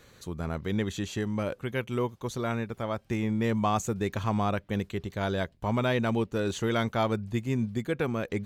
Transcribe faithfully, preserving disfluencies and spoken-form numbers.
සූදානම් වෙන්නේ. විශේෂයෙන්ම ක්‍රිකට් ලෝක කුසලානයට තවත් තියෙන්නේ මාස දෙකහමාරක් වෙන කෙටි කාලයක් පමණයි. නමුත් ශ්‍රී ලංකාව දිගින් දිගටම